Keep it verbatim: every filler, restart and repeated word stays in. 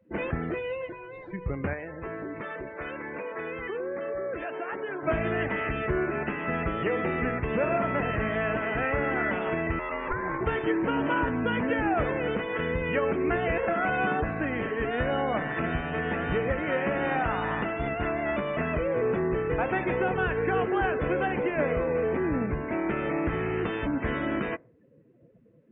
Superman. Ooh, yes, I do, baby. You're Superman. Thank you so much, thank you. You're man of steel. Yeah, yeah. I thank you so much. God bless. Thank you.